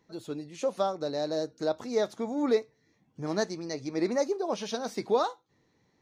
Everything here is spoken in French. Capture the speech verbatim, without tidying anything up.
de sonner du chauffard, d'aller à la, la prière, ce que vous voulez. Mais on a des minagim. Et les minagim de Rosh Hashanah, c'est quoi?